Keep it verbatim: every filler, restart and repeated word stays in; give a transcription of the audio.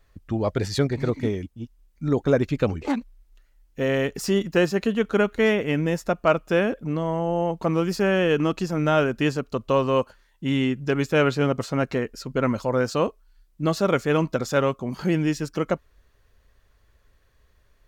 tu apreciación, que creo que lo clarifica muy bien. Eh, sí, te decía que yo creo que en esta parte, no cuando dice no quise nada de ti excepto todo y debiste haber sido una persona que supiera mejor de eso, no se refiere a un tercero, como bien dices, creo que